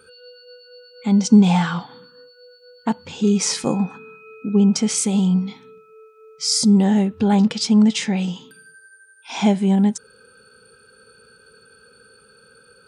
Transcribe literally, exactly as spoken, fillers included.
And now, a peaceful winter scene, snow blanketing the tree, heavy on its